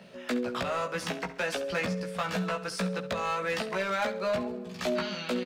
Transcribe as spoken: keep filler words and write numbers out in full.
The club isn't the best place to find the lovers, so the bar is where I go. Mm-hmm.